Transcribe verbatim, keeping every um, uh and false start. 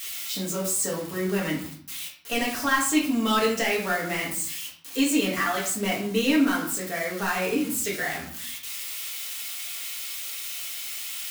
of Silbury women. In a classic modern-day romance, Izzy and Alex met mere months ago via Instagram.